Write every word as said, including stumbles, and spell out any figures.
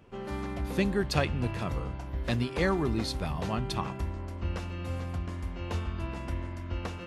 Finger tighten the cover and the air release valve on top.